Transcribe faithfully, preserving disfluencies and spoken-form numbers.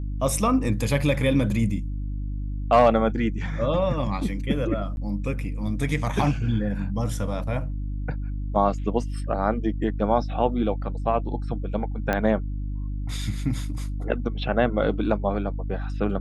اصلا انت شكلك ريال مدريدي. اه انا مدريدي. اه عشان كده بقى منطقي منطقي فرحان في البارسا بقى فاهم. ما اصل بص، أنا عندي جماعه صحابي لو كانوا صعدوا اقسم بالله ما كنت هنام. بجد مش هنام لما لما بيحصل